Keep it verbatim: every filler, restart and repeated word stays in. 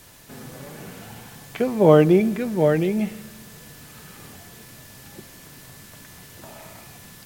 Good morning. Good morning.